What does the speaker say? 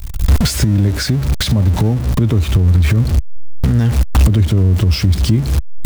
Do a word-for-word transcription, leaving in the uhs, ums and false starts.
στη λέξη, σημαντικό, δεν το έχει το τέτοιο. Ναι. Δεν το έχει το, το Swift key.